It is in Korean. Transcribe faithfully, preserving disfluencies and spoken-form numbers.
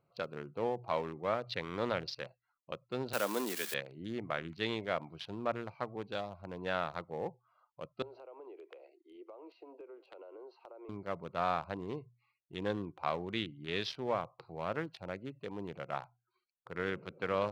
자들도 바울과 쟁론할세 어떤 사람은 이르되 이 말쟁이가 무슨 말을 하고자 하느냐 하고 어떤 사람은 이르되 이방신들을 전하는 사람인가 보다 하니 이는 바울이 예수와 부활을 전하기 때문이라라. 그를 붙들어